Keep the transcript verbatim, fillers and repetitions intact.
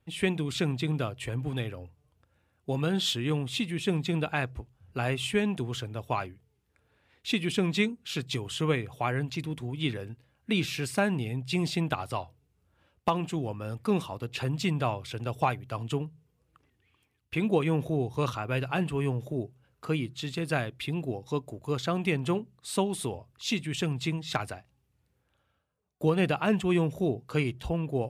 宣读圣经的全部内容。我们使用戏剧圣经的 app 来宣读神的话语。戏剧圣经是九十位华人基督徒艺人历时三年精心打造，帮助我们更好地沉浸到神的话语当中。苹果用户和海外的安卓用户可以直接在苹果和谷歌商店中搜索戏剧圣经下载。国内的安卓用户可以通过